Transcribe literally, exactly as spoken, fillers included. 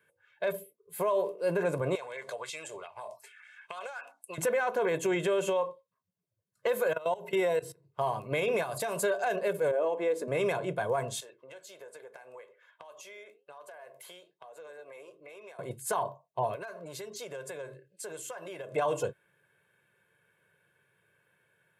哎 ，flow 那个怎么念我也搞不清楚了哈。好，那你这边要特别注意，就是说 F L O P S 啊，每秒像这按 F L O P S 每秒一百万次，你就记得这个单位。好 ，G 然后再来 T 啊，这个是每每秒一兆哦。那你先记得这个这个算力的标准。